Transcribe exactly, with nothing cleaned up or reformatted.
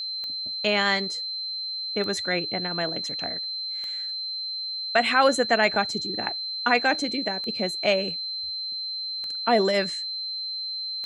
And it was great. And now my legs are tired. But how is it that I got to do that? I got to do that because A, I live